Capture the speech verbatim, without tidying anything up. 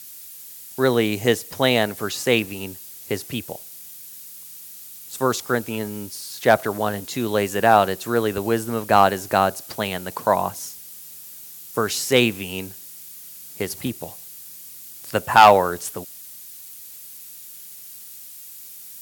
really his plan for saving his people. First Corinthians chapter one and two lays it out. It's really the wisdom of God is God's plan, the cross, for saving his people. It's the power, it's the